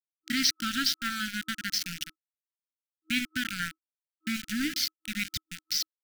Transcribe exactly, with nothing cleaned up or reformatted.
Tres coses fan la dona graciosa: ben parlar, ben ulls i vells pecs.